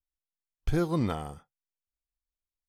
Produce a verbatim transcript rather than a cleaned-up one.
Pirna.